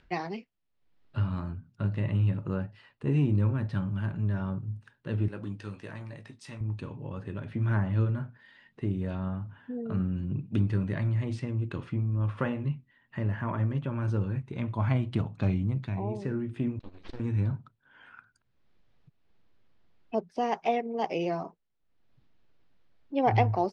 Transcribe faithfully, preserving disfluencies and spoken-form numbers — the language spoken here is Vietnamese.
đáng ấy. Ờ, ok anh hiểu rồi. Thế thì nếu mà chẳng hạn ờ, tại vì là bình thường thì anh lại thích xem kiểu thể loại phim hài hơn á, thì ờ, Ừ. ừm, bình thường thì anh hay xem như kiểu phim ờ, Friends ấy hay là How I Met Your Mother ấy, thì em có hay kiểu cày những cái Ồ, series phim của ngày xưa như thế không? thật ra em lại ờ, nhưng mà Ừ. em có